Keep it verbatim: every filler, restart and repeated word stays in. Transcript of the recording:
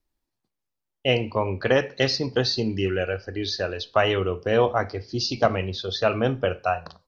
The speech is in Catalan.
En concret, és imprescindible referir-se a l'espai europeu a què físicament i socialment pertany.